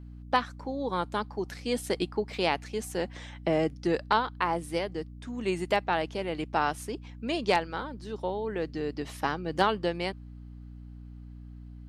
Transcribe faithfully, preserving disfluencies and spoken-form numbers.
parcours en tant qu'autrice et co-créatrice euh, de A à Z, de tous les étapes par lesquelles elle est passée, mais également du rôle de, de femme dans le domaine